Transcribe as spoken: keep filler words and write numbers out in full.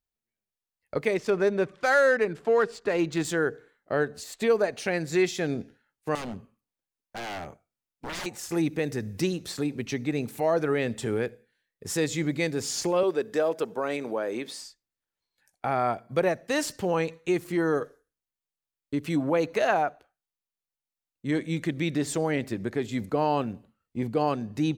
Okay, so then the third and fourth stages are, are still that transition from uh, light sleep into deep sleep, but you're getting farther into it. It says you begin to slow the delta brain waves. Uh, but at this point, if you're if you wake up, you you could be disoriented because you've gone you've gone deep